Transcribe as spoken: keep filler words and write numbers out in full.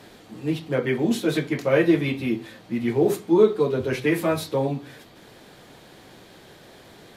nicht mehr bewusst. Also Gebäude wie die, wie die Hofburg oder der Stephansdom